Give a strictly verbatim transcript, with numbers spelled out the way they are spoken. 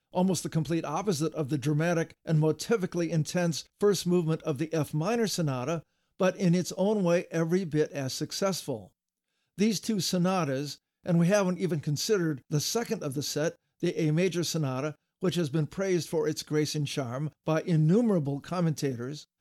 almost the complete opposite of the dramatic and motivically intense first movement of the F minor sonata, but in its own way every bit as successful. These two sonatas, and we haven't even considered the second of the set, the A major sonata, which has been praised for its grace and charm by innumerable commentators,